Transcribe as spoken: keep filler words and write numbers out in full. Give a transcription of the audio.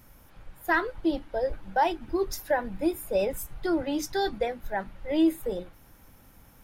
Some people buy goods from these sales to restore them from resale.